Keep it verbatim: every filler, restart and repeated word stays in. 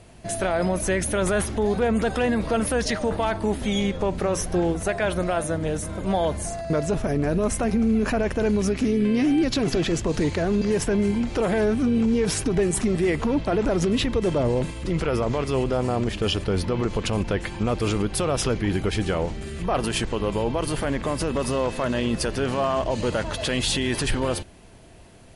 Ekstra emocje, ekstra zespół. Byłem na kolejnym koncercie chłopaków i po prostu za każdym razem jest moc. Bardzo fajne. No z takim charakterem muzyki nie, nie często się spotykam. Jestem trochę nie w studenckim wieku, ale bardzo mi się podobało. Impreza bardzo udana. Myślę, że to jest dobry początek na to, żeby coraz lepiej tego się działo. Bardzo się podobał. Bardzo fajny koncert, bardzo fajna inicjatywa. Oby tak częściej. Jesteśmy po raz